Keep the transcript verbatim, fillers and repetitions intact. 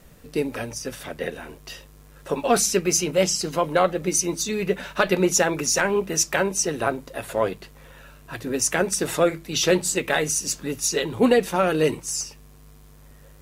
dem ganzen Vaterland. Vom Osten bis in Westen, vom Norden bis in Süden, hat er mit seinem Gesang das ganze Land erfreut. Hat über das ganze Volk die schönste Geistesblitze in hundertfacher Lenz.